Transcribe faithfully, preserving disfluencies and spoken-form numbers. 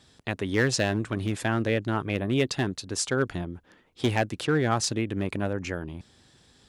At the year's end, when he found they had not made any attempt to disturb him, he had the curiosity to make another journey.